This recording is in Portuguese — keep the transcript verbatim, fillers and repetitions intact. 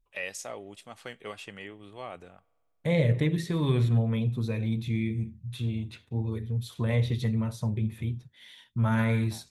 Essa última foi, eu achei meio zoada. É, teve seus momentos ali de, de tipo, uns flashes de animação bem feito, mas